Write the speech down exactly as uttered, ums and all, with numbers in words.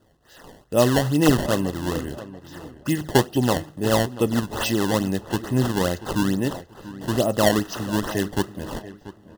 Ve Allah yine insanları uyarıyor. Bir topluma veyahut da bir kişiye olan nefretiniz veya kininiz size adaletsizliğe sevk etmedi.